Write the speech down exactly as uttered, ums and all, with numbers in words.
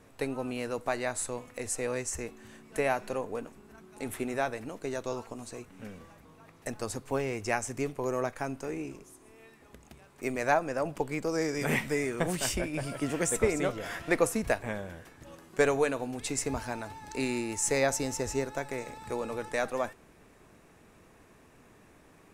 Tengo miedo, Payaso, S O S, Teatro, bueno, infinidades, ¿no? Que ya todos conocéis. Mm. Entonces, pues, ya hace tiempo que no las canto y... Y me da, me da un poquito de, de, de uy, que yo qué sé, cosilla, ¿no? De cositas. Pero bueno, con muchísimas ganas. Y sé a ciencia cierta que, que, bueno, que el teatro va